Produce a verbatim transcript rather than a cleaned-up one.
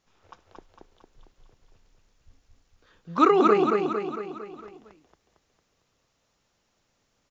Грубый.